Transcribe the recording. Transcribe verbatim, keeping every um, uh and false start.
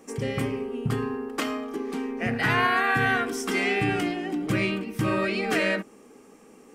stay, and I'm still waiting for you.